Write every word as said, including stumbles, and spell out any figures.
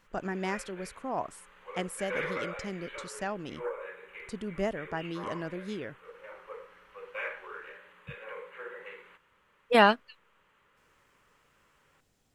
But my master was cross and said that he intended to sell me, to do better by me another year. Yeah.